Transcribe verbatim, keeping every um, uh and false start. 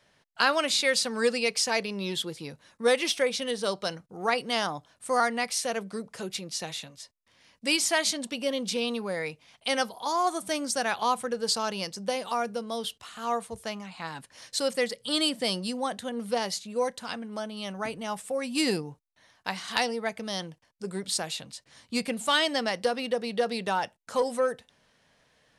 I want to share some really exciting news with you. Registration is open right now for our next set of group coaching sessions. These sessions begin in January, and of all the things that I offer to this audience, they are the most powerful thing I have. So if there's anything you want to invest your time and money in right now for you, I highly recommend the group sessions. You can find them at w w w dot covert